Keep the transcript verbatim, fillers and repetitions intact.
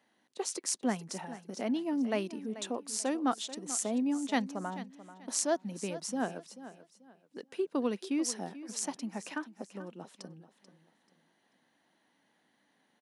Just explain to her that any young lady who talks so much to the same young gentleman will certainly be observed, that people will accuse her of setting her cap at Lord Lufton.